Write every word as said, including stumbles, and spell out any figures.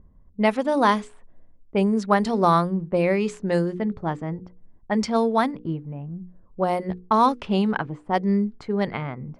Nevertheless, things went along very smooth and pleasant until one evening when all came of a sudden to an end.